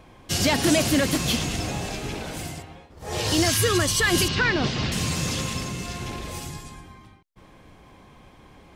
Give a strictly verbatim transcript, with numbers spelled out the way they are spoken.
弱滅の時。Inazuma shines eternal!